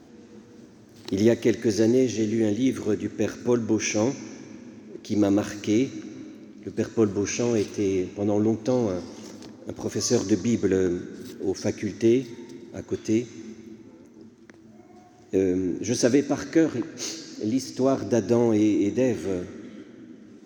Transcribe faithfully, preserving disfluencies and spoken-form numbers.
Il y a quelques années, j'ai lu un livre du père Paul Beauchamp qui m'a marqué. Le père Paul Beauchamp était pendant longtemps un, un professeur de Bible aux facultés à côté. Euh, je savais par cœur l'histoire d'Adam et, et d'Ève.